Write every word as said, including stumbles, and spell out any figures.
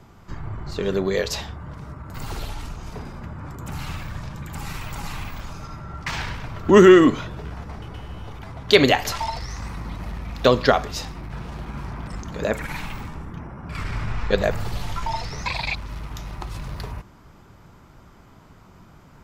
It's really weird. Woohoo! Give me that! Don't drop it. Good up. Good up.